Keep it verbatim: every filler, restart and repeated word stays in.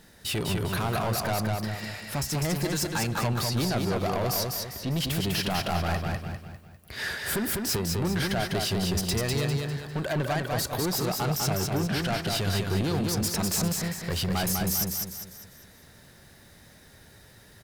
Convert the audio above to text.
und lokale Ausgaben fast die Hälfte des Einkommens jener Bürger aus, die nicht für den Staat arbeiten. fünfzehn bundesstaatliche Ministerien und eine weitaus größere Anzahl bundesstaatlicher Regulierungsinstanzen, welche meistens